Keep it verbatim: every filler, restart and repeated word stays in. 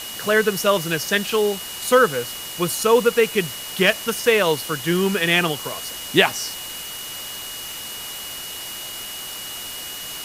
declared themselves an essential service was so that they could get the sales for Doom and Animal Crossing. Yes.